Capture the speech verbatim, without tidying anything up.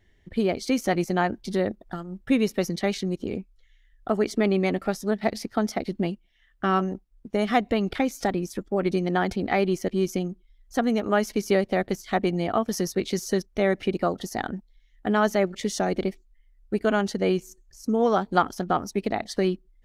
PhD studies, and I did a um, previous presentation with you, of which many men across the world actually contacted me. Um, there had been case studies reported in the nineteen eighties of using something that most physiotherapists have in their offices, which is therapeutic ultrasound. And I was able to show that if we got onto these smaller lumps and bumps, we could actually